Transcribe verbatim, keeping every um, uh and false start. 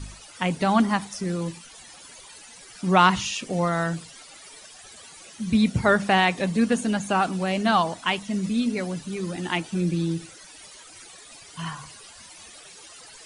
I don't have to rush or be perfect or do this in a certain way. No, I can be here with you and I can be